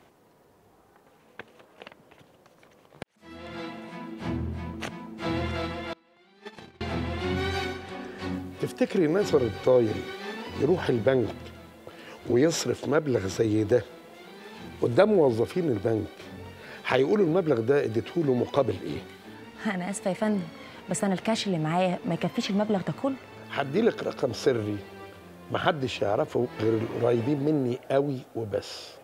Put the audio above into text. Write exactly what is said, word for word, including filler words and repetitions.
تفتكري ناصر الطايل يروح البنك ويصرف مبلغ زي ده قدام موظفين البنك هيقولوا المبلغ ده اديته له مقابل ايه؟ انا اسفه يا فندم، بس انا الكاش اللي معايا ما يكفيش المبلغ ده كله. هديلك رقم سري محدش يعرفه غير القريبين مني قوي وبس.